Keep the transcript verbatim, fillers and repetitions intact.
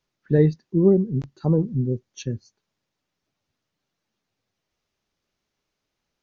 Placed Urim and Thummim in the chest.